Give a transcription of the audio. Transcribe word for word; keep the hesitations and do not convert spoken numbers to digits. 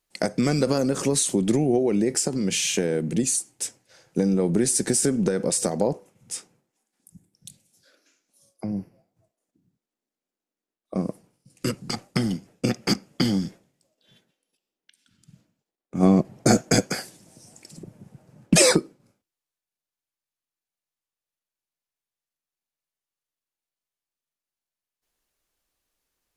اتمنى بقى نخلص ودرو هو اللي يكسب مش بريست، لان لو بريست كسب ده يبقى استعباط. اه. اه. اه.